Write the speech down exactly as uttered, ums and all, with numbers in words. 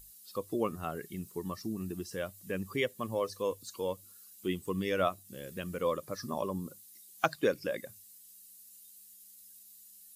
ska få den här informationen, det vill säga att den chef man har ska, ska då informera eh, den berörda personal om aktuellt läge.